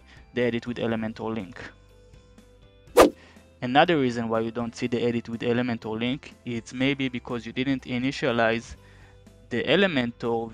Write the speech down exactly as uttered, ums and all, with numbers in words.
the edit with Elementor link. Another reason why you don't see the edit with Elementor link is maybe because you didn't initialize the Elementor